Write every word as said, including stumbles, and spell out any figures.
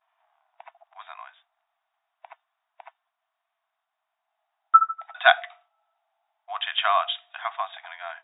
What's that noise? Attack. What's your charge? How fast is it going to go?